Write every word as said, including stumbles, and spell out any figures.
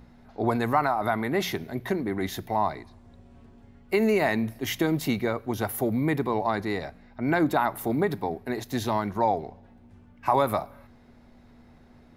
or when they ran out of ammunition and couldn't be resupplied. In the end, the Sturmtiger was a formidable idea, and no doubt formidable in its designed role. However,